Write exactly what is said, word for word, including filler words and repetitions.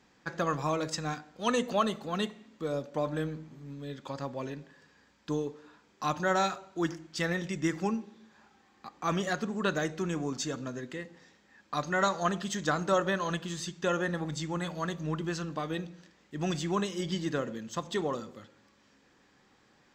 থাকতে আমার ভালো লাগছে না, অনেক অনেক অনেক প্রবলেমের কথা বলেন। তো আপনারা ওই চ্যানেলটি দেখুন, আমি এতটুকুটা দায়িত্ব নিয়ে বলছি আপনাদেরকে। আপনারা অনেক কিছু জানতে পারবেন, অনেক কিছু শিখতে পারবেন এবং জীবনে অনেক মোটিভেশন পাবেন এবং জীবনে এগিয়ে যেতে পারবেন, সবচেয়ে বড় ব্যাপার।